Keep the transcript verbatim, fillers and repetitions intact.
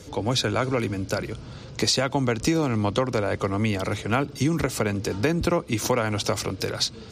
como es el agroalimentario, que se ha convertido en el motor de la economía regional y un referente dentro y fuera de nuestras fronteras.